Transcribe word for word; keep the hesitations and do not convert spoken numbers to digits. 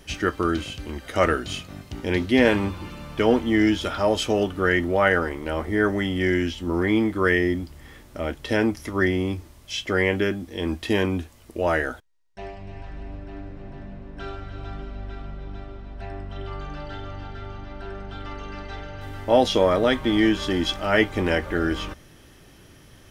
strippers and cutters. And again, don't use the household grade wiring. Now here we used marine grade uh, ten three stranded and tinned wire. Also, I like to use these eye connectors